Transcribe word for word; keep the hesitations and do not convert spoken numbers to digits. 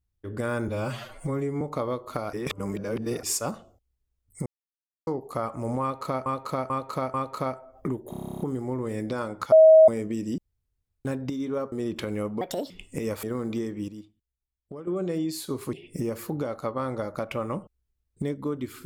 Uganda mulimu Kabaka Nomidawidesa soka mu mwaka mwaka mwaka mwaka lukumi mu lwenda nkaaga mu ebiri n'addirirwa Milton Obote eyafa emirundi ebiri. Waliwo ne Yusufu eyafuga akabanga akatono ne Godfrey